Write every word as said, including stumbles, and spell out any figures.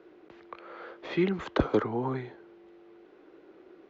фильм второй